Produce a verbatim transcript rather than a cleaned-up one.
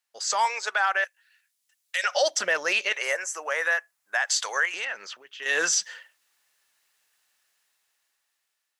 songs about it. And ultimately, it ends the way that that story ends, which is